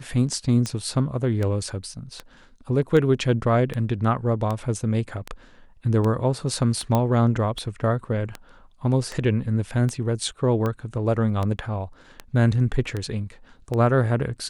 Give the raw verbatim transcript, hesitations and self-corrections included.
faint stains of some other yellow substance, a liquid which had dried and did not rub off as the makeup, and there were also some small round drops of dark red, almost hidden in the fancy red scrollwork of the lettering on the towel, Manton Pictures Incorporated. The latter had ex-